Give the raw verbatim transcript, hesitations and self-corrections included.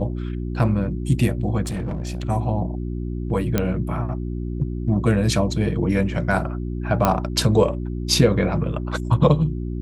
他们一点不会这些东西，然后我一个人把五个人小队我一个人全干了，还把成果share给他们了